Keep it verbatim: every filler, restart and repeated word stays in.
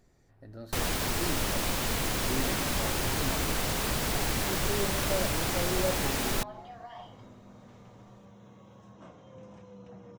Entonces, sí, sí, sí,